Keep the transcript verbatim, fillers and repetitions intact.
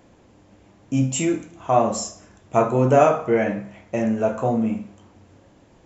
Etude House Pagoda Brand and Lancome